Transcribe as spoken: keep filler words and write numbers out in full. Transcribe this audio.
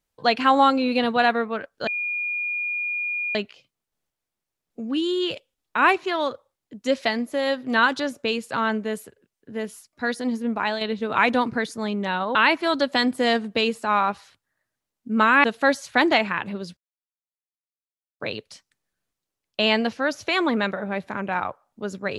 like, how long are you going to whatever, what, like, like we, I feel defensive, not just based on this, this person who's been violated who I don't personally know. I feel defensive based off my, the first friend I had who was raped and the first family member who I found out was raped.